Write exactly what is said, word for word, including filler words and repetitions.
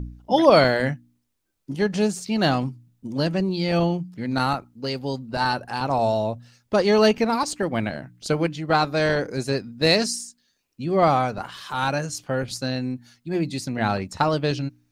Or you're just, you know, living you. You're not labeled that at all, but you're like an Oscar winner. So would you rather, is it this? You are the hottest person. You maybe do some reality television.